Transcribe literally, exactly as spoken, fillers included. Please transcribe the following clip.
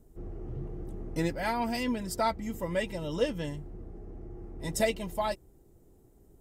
And if Al Haymon stop you from making a living and taking fight,